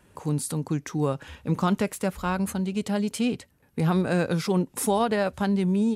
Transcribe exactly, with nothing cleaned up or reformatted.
Kunst und Kultur im Kontext der Fragen von Digitalität. Wir haben äh, schon vor der Pandemie